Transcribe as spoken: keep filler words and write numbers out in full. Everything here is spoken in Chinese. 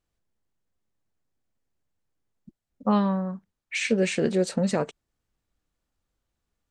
嗯，是的，是的，就从小